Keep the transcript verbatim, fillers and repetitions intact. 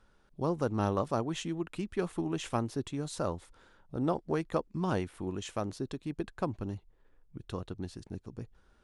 "Well then, my love, I wish you would keep your foolish fancy to yourself, and not wake up my foolish fancy to keep it company," retorted Missus Nickleby.